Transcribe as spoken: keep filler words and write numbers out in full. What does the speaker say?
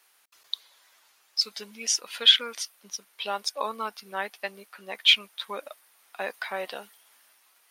Sudanese officials and the plant's owner denied any connection to Al-Qaeda.